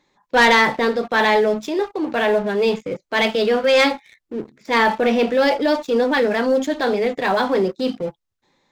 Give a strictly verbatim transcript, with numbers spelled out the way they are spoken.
para, tanto para los chinos como para los daneses, para que ellos vean, mm, o sea, por ejemplo, los chinos valoran mucho también el trabajo en equipo.